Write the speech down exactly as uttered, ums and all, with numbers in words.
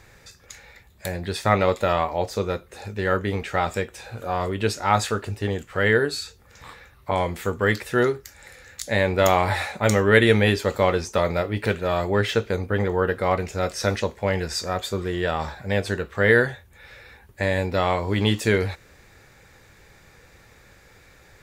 and just found out uh, also that they are being trafficked. Uh, we just ask for continued prayers um, for breakthrough. And uh, I'm already amazed what God has done, that we could uh, worship and bring the Word of God into that central point is absolutely uh, an answer to prayer. And uh, we need to